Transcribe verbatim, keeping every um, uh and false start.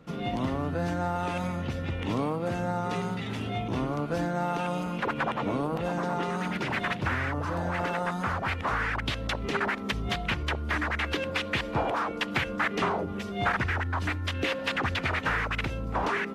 Moving on, moving on, moving on, moving on, moving on.